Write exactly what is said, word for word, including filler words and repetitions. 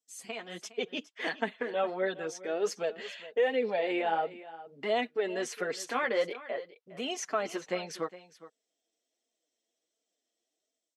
sanity. I don't know where this goes, but anyway, uh, back when this first started, uh, these kinds of things were